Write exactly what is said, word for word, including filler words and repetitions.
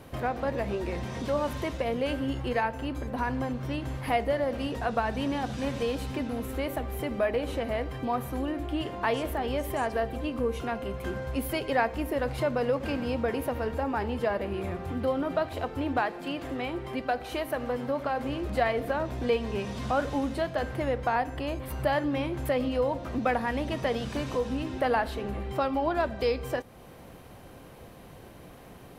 पर रहेंगे। दो हफ्ते पहले ही इराकी प्रधानमंत्री हैदर अली अबादी ने अपने देश के दूसरे सबसे बड़े शहर मौसूल की आई एस आई एस से आज़ादी की घोषणा की थी। इससे इराकी सुरक्षा बलों के लिए बड़ी सफलता मानी जा रही है। दोनों पक्ष अपनी बातचीत में द्विपक्षीय संबंधों का भी जायजा लेंगे और ऊर्जा तथा व्यापार के स्तर में सहयोग बढ़ाने के तरीके को भी तलाशेंगे। For more updates